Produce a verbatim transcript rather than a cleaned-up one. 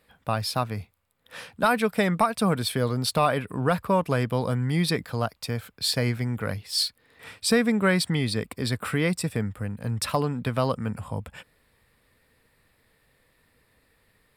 by Savvy. Nigel came back to Huddersfield and started record label and music collective Saving Grace. Saving Grace Music is a creative imprint and talent development hub